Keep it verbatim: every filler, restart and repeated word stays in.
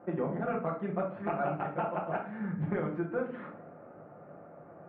영향을 받긴 하지가 않네요. 네, 어쨌든